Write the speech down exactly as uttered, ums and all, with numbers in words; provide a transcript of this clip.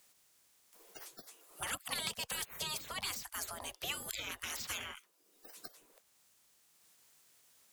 Rukun likitoci su ne suka zo na biyu a gasar.